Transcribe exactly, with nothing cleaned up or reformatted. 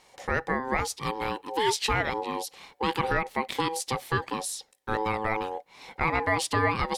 proper rest at night. These challenges make it hard for kids to focus on their learning. I remember a story of a